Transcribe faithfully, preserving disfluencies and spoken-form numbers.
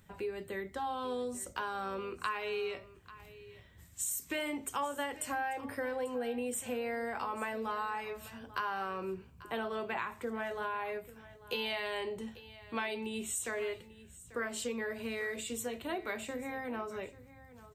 happy with their dolls. Um, I spent all that time curling Lainey's hair on my live um, and a little bit after my live, and my niece started brushing her hair. She's like, "Can I brush her hair?" And I was like,